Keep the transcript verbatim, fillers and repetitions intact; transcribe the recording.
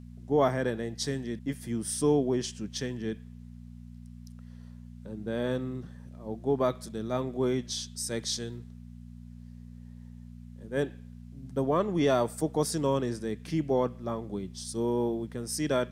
go ahead and then change it if you so wish to change it. And then I'll go back to the language section. And then the one we are focusing on is the keyboard language. So we can see that